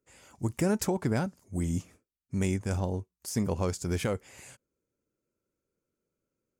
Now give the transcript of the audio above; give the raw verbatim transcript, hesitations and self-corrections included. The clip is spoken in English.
We're going to talk about, we, me, the whole single host of the show,